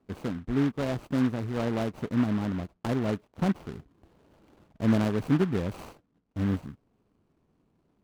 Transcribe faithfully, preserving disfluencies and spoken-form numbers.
There's certain bluegrass things I hear I like, so in my mind I'm like, I like country. And then I listen to this, and this is